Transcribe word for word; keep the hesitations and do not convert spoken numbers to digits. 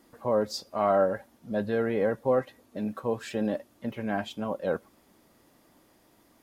Airports are Maduri Airport and Cochin International Airport.